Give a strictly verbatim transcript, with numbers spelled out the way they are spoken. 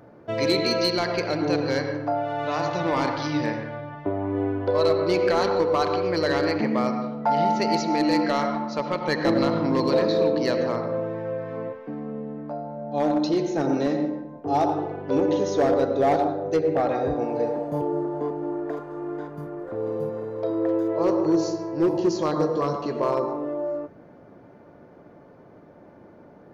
गिरिडीह जिला के अंतर्गत राजधनवार की है और अपनी कार को पार्किंग में लगाने के बाद यहीं से इस मेले का सफर तय करना हम लोगों ने शुरू किया था। और ठीक सामने आप मुख्य स्वागत द्वार देख पा रहे होंगे और उस मुख्य स्वागत द्वार के बाद